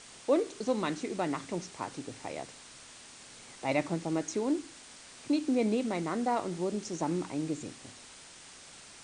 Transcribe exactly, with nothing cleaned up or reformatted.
und so manche Übernachtungsparty gefeiert. Bei der Konfirmation knieten wir nebeneinander und wurden zusammen eingesegnet.